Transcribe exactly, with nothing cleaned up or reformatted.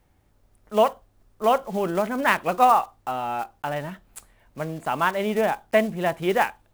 ลดลดหุ่นลดน้ำหนักแล้วก็เอ่ออะไรนะมันสามารถไอ้นี่ด้วยเต้นพิลาทิสอ่ะ